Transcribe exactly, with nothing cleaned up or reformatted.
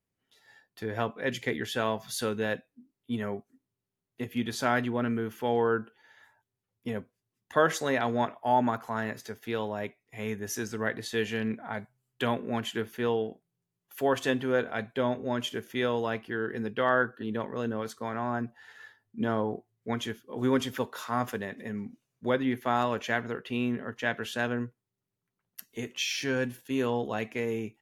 to help educate yourself so that, you know, if you decide you want to move forward, you know, personally, I want all my clients to feel like, hey, this is the right decision. I don't want you to feel forced into it. I don't want you to feel like you're in the dark and you don't really know what's going on. No, want you, we want you to feel confident in whether you file a Chapter thirteen or Chapter seven. It should feel like a